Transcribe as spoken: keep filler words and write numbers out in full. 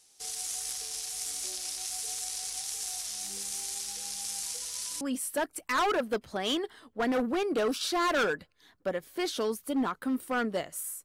Sucked out of the plane when a window shattered, but officials did not confirm this.